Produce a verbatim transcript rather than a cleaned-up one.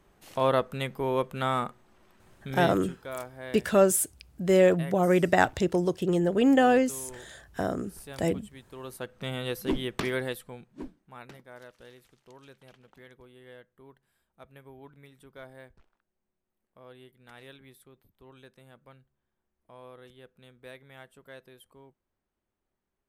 और अपने को अपना मिल चुका है because they're worried about people looking in the windows. Um, they कुछ भी तोड़ सकते हैं, जैसे कि ये पेड़ है, इसको मारने का रहा है, पहले इसको तोड़ लेते हैं अपने पेड़ को, ये टूट अपने को वुड मिल चुका है, और ये नारियल भी इसको तोड़ लेते हैं अपन, और ये अपने बैग में आ चुका है, तो इसको